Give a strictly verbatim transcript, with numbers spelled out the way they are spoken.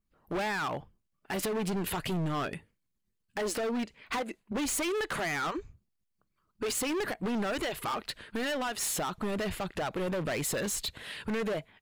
Wow. As though we didn't fucking know. As though we'd... Have we seen The Crown? We've seen The Crown. We know they're fucked. We know their lives suck. We know they're fucked up. We know they're racist. We know they're